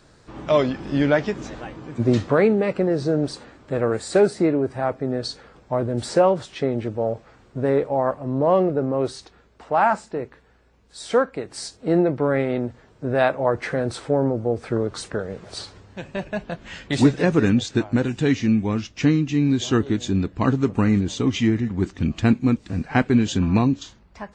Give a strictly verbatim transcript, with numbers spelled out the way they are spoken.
Oh, you, you like it? The brain mechanisms that are associated with happiness are themselves changeable. They are among the most plastic circuits in the brain that are transformable through experience. With evidence that meditation was changing the circuits in the part of the brain associated with contentment and happiness in monks,